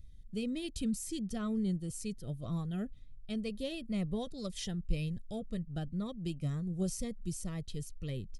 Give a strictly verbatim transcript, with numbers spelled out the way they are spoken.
They made him sit down in the seat of honor, and again a bottle of champagne, opened but not begun, was set beside his plate.